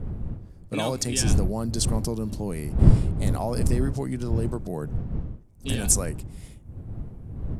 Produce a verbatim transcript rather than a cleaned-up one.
But you all know, it takes yeah. is the one disgruntled employee, and all if they report you to the labor board, yeah. and it's like,